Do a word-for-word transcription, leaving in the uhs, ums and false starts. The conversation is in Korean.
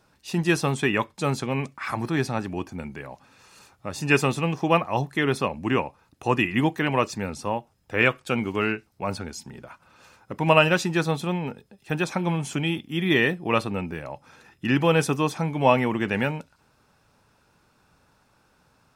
신지혜 선수의 역전승은 아무도 예상하지 못했는데요. 신지혜 선수는 후반 아홉 개 홀에서 무려 버디 일곱 개를 몰아치면서 대역전극을 완성했습니다. 뿐만 아니라 신지혜 선수는 현재 상금 순위 일 위에 올라섰는데요. 일 번에서도 상금왕에 오르게 되면